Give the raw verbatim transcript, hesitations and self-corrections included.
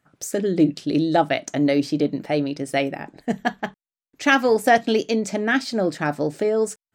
absolutely love it. And no, she didn't pay me to say that. Travel, certainly international travel, feels